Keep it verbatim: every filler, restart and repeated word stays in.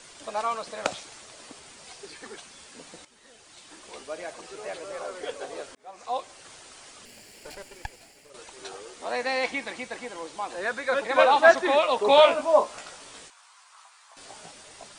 To naravno strelaš. Odbari ako se tebe dela. Daj, daj, hiter, hiter, hiter, zmanj. Treba da omaš okol, okol.